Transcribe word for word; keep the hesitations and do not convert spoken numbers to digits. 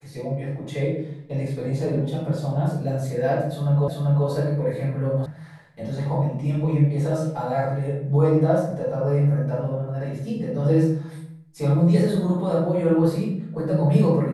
que según yo escuché en la experiencia de muchas personas, la ansiedad es una cosa, es una cosa que, por ejemplo, no- entonces con el tiempo ya empiezas a darle vueltas y tratar de enfrentarlo de una manera distinta. Entonces, si algún día haces un grupo de apoyo o algo así, cuenta conmigo, porque